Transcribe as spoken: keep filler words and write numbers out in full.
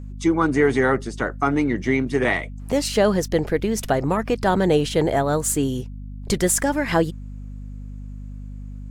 two one zero zero to start funding your dream today. This show has been produced by Market Domination, L L C. To discover how you